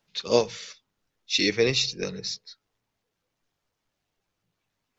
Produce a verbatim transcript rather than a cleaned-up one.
Tough. She finished the list.